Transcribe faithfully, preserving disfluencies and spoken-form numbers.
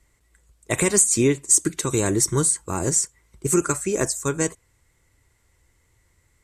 Erklärtes Ziel des Piktorialismus war es, die Fotografie als vollwertige